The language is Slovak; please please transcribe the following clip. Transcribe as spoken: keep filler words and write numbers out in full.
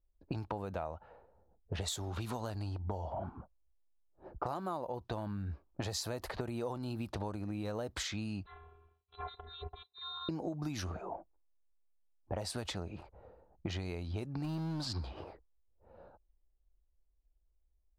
im povedal, že sú vyvolení Bohom. Klamal o tom, že svet, ktorý oni vytvorili, je lepší. Im ubližujú. Presvedčil ich, že je jedným z nich.